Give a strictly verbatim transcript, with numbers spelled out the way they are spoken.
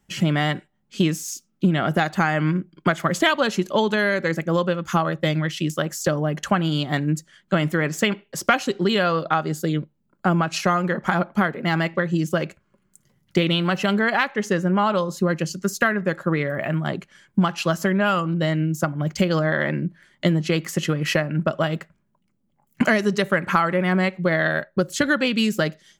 Shaymant. He's, you know, at that time, much more established. She's older. There's like a little bit of a power thing where she's like still like twenty and going through it. Same, especially Leto, obviously a much stronger power, power dynamic where he's like dating much younger actresses and models who are just at the start of their career and like much lesser known than someone like Taylor and in the Jake situation. But like, or it's a different power dynamic where with sugar babies, like